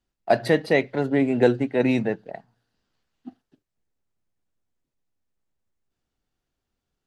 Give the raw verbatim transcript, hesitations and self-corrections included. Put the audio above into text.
अच्छे अच्छे एक्टर्स भी गलती कर ही देते हैं।